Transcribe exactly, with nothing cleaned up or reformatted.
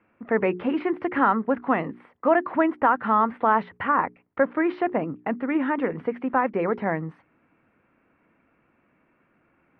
For vacations to come with Quince, go to quince.com slash pack for free shipping and three sixty-five day returns.